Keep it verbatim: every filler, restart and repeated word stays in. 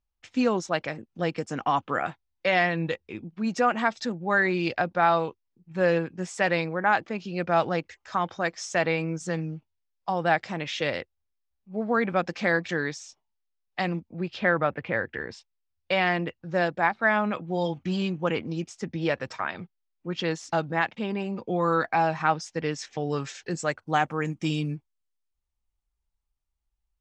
feels like a like it's an opera, and we don't have to worry about the the setting. We're not thinking about like complex settings and all that kind of shit. We're worried about the characters, and we care about the characters, and the background will be what it needs to be at the time, which is a matte painting or a house that is full of is like labyrinthine